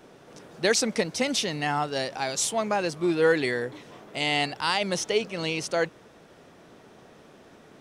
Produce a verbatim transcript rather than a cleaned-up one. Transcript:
There's some contention now that I was swung by this booth earlier, and I mistakenly started